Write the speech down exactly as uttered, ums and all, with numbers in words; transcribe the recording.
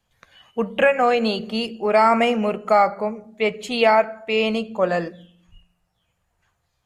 உற்றநோய் நீக்கி உறாமை முற்காக்கும் வெட்சியாற் பேணிக் கொளல்.